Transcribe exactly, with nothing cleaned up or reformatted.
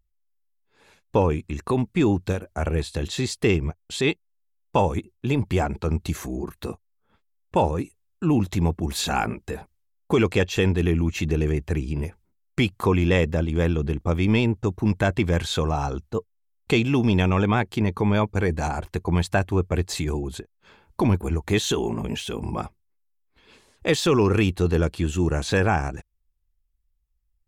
Poi il computer arresta il sistema, sì, poi l'impianto antifurto. Poi l'ultimo pulsante, quello che accende le luci delle vetrine, piccoli L E D a livello del pavimento puntati verso l'alto, che illuminano le macchine come opere d'arte, come statue preziose, come quello che sono, insomma. È solo il rito della chiusura serale.